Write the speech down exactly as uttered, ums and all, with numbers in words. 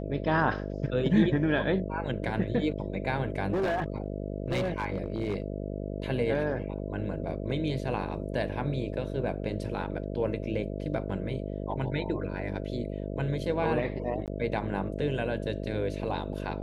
ไม่กล้าเอ้ยพี่ดูนะเอ้ยกล้าเหมือนกันพี่ผมไม่กล้าเหมือนกันแต่ในไทยอ่ะพี่ทะเลมันเหมือนแบบไม่มีฉลามแต่ถ้ามีก็คือแบบเป็นฉลามแบบตัวเล็กๆที่แบบมันไม่มันไม่ดุร้ายครับพี่มันไม่ใช่ว่าไปดำน้ำตื้นแล้วเราจะเจอฉลามขาว